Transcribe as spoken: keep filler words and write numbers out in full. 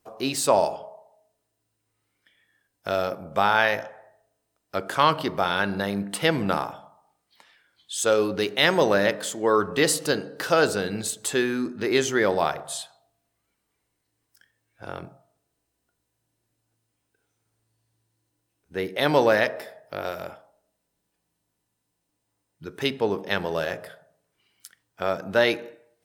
Esau uh, by a concubine named Timnah. So the Amaleks were distant cousins to the Israelites. Um, the Amalek, uh, the people of Amalek, uh, they